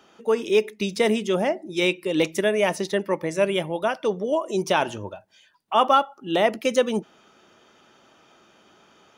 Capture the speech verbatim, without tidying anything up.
कोई एक टीचर ही जो है, ये एक लेक्चरर या असिस्टेंट प्रोफेसर या होगा तो वो इंचार्ज होगा। अब आप लैब के जब